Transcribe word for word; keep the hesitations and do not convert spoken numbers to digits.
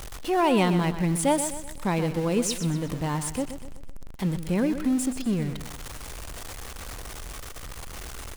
"Here I am, my princess," cried a voice from under the basket, and the fairy prince appeared.